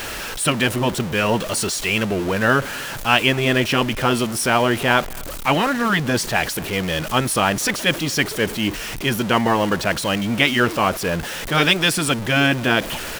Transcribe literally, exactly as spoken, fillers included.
so difficult to build a sustainable winner uh, in the N H L because of the salary cap. I wanted to read this text that came in, unsigned. six fifty, six fifty is the Dunbar Lumber text line. You can get your thoughts in, because I think this is a good uh,